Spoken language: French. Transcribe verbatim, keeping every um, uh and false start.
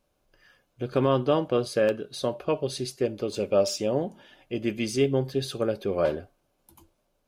Le commandant possède son propre système d'observation et de visée monté sur la tourelle.